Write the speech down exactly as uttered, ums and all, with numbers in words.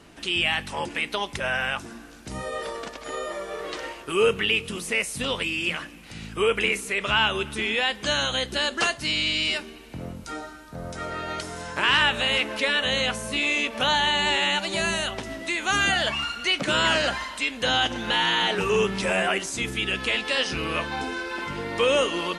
Qui a trompé ton cœur? Oublie tous ces sourires, oublie ces bras où tu adorais te blottir. Avec un air supérieur, tu voles, décolles, tu me donnes mal au cœur. Il suffit de quelques jours pour